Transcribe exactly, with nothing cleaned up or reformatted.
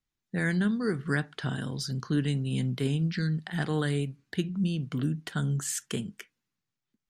There are a number of reptiles, including the endangered Adelaide pygmy blue-tongued skink.